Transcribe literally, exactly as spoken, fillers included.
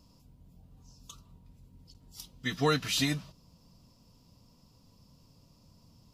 Before we proceed,